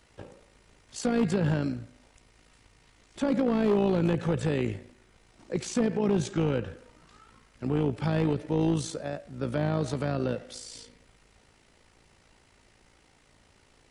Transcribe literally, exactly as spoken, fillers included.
Say to him, take away all iniquity, accept what is good, and we will pay with bulls the vows of our lips.